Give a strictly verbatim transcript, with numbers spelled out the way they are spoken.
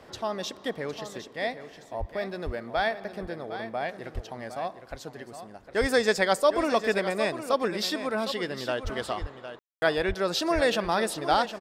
처음에 쉽게 배우실 수 있게 어, 포핸드는 왼발, 백핸드는 오른발 이렇게 정해서 가르쳐드리고 있습니다. 여기서 이제 제가 서브를 넣게 되면은 서브 리시브를 하시게 됩니다. 이쪽에서. 예를 들어서 시뮬레이션만 하겠습니다.